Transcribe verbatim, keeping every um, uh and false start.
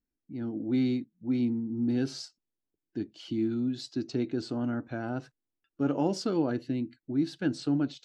You know, we we miss the cues to take us on our path, but also, I think we've spent so much